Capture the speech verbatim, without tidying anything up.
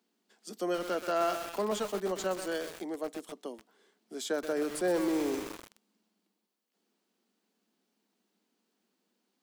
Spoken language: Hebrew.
זאת אומרת, אתה, כל מה שאנחנו יודעים עכשיו זה, אם הבנתי אותך טוב, זה שאתה יוצא מ...